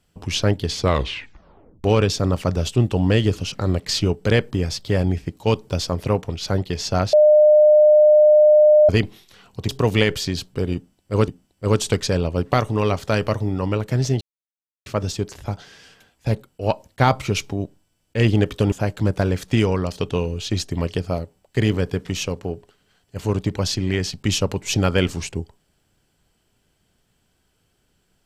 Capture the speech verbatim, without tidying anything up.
που σαν και εσάς μπόρεσαν να φανταστούν το μέγεθος αναξιοπρέπειας και ανηθικότητας ανθρώπων σαν και εσάς. Δηλαδή, ότι τις προβλέψεις περί... Εγώ, εγώ έτσι το εξέλαβα. Υπάρχουν όλα αυτά, υπάρχουν οι νόμοι, αλλά κανείς δεν έχει φανταστεί ότι θα, θα, ο, κάποιος που έγινε επιτονή θα εκμεταλλευτεί όλο αυτό το σύστημα και θα κρύβεται πίσω από διαφορετικού τύπου ασυλίες ή πίσω από τους συναδέλφους του.